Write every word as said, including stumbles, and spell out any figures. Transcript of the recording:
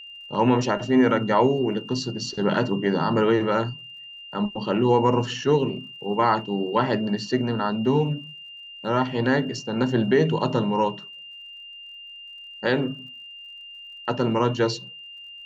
فهم مش عارفين يرجعوه لقصة السباقات وكده. عملوا إيه بقى؟ قاموا خلوه هو بره في الشغل، وبعتوا واحد من السجن من عندهم راح هناك استناه في البيت وقتل مراته. حلو. قتل مرات جاسون.